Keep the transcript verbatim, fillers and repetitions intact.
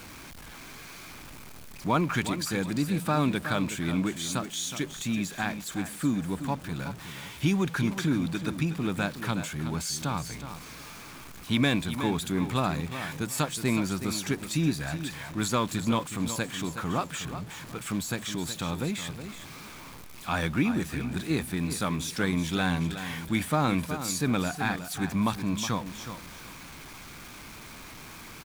One critic said that if he found a country in which such striptease acts with food were popular, he would conclude that the people of that country were starving. He meant, of course, to imply that such things as the Striptease Act resulted not from sexual corruption, but from sexual starvation. I agree with him that if, in some strange land, we found that similar acts with mutton chop